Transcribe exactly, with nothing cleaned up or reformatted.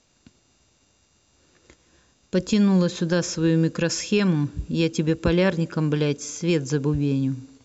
потянула сюда свою микросхему, я тебе полярником блядь свет забубеню